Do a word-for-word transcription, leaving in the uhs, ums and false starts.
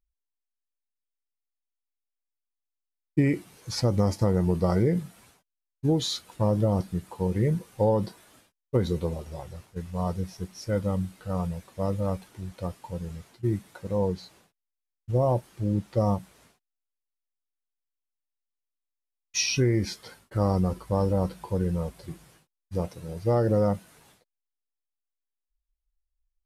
I sad nastavljamo dalje. Plus kvadratni korijen od proizvod ova dva, dakle dvadeset sedam k na kvadrat puta korijen od tri kroz dva puta šest k na kvadrat korijen od tri. Zatvorena zagrada.